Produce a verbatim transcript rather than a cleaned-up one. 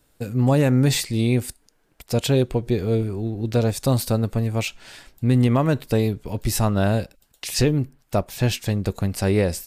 moje myśli w, zaczęły uderzać w tą stronę, ponieważ my nie mamy tutaj opisane, czym ta przestrzeń do końca jest.